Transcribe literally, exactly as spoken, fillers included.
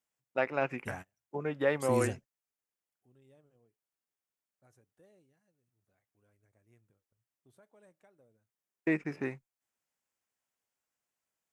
La clásica. Ya. Uno y ya y me Sí, voy. esa. Uno y ya y me voy. La acepté y ya. O sea, una vaina caliente, ¿verdad? ¿Tú sabes cuál es el caldo, verdad? Sí, sí, sí.